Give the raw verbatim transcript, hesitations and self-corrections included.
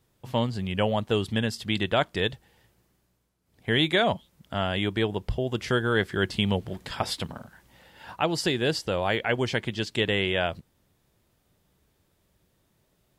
phones and you don't want those minutes to be deducted, here you go. Uh, you'll be able to pull the trigger if you're a T-Mobile customer. I will say this, though. I, I wish I could just get a... Uh,